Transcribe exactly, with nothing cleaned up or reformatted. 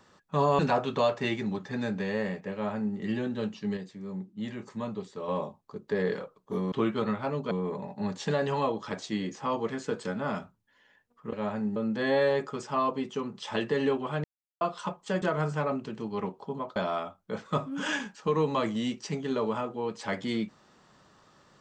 어, 나도 너한테 얘기는 못 했는데, 내가 한 일 년 전쯤에 지금 일을 그만뒀어. 그때 그 돌변을 하는 거, 그, 어, 친한 형하고 같이 사업을 했었잖아. 그러가 한, 건데 그 사업이 좀 잘 되려고 하니까 갑자기 한 사람들도 그렇고, 막, 야. 그래서 음, 서로 막 이익 챙기려고 하고, 자기